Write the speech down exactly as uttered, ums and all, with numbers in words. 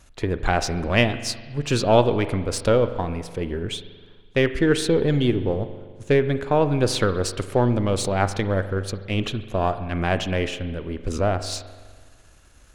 To the passing glance, which is all that we can bestow upon these figures, they appear so immutable that they have been called into service to form the most lasting records of ancient thought and imagination that we possess.